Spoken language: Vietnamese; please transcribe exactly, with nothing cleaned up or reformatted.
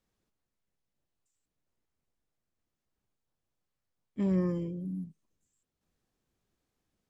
Ừm.